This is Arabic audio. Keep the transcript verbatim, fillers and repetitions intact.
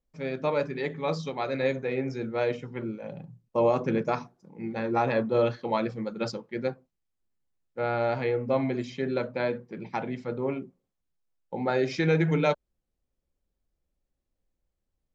في طبقة الإي كلاس، وبعدين هيبدأ ينزل بقى يشوف الطبقات اللي تحت، والعيال هيبدأوا يرخموا عليه في المدرسة وكده. فهينضم للشلة بتاعت الحريفة دول. هما الشلة دي كلها